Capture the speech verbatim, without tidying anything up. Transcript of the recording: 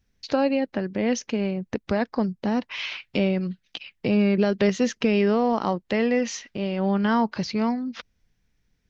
Historia tal vez que te pueda contar. em, eh, las veces que he ido a hoteles, eh, una ocasión